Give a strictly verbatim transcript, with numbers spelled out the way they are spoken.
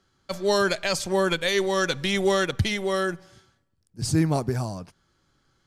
F word, an S word, an A word, a B word, a P word. The C might be hard.